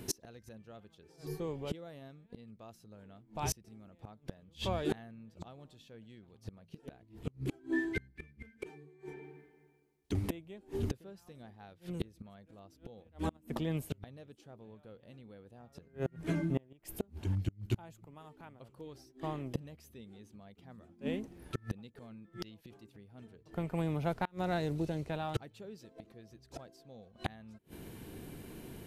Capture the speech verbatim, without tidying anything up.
Alexandrovic's. So, here I am in Barcelona, sitting on a park bench, and I want to show you what's in my kit bag. The first thing I have is my glass ball. I never travel or go anywhere without it. Of course, the next thing is my camera, the Nikon D fifty-three hundred. I chose it because it's quite small and